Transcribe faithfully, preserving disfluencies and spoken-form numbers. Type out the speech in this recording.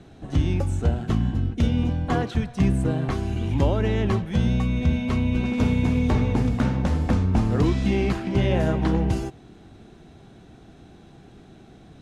И очутиться в море любви, руки к небу.